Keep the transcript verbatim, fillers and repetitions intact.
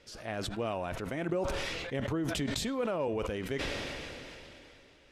as well after Vanderbilt improved to two and oh with a victory.